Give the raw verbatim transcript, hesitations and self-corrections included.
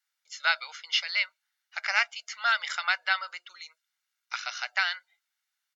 מצווה באופן שלם, הכלה תטמע מחמת דם הבתולים, אך החתן